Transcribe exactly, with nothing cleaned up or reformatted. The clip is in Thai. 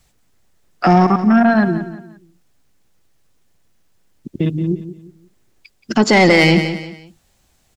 อ๋ออืมเข้าใจเลย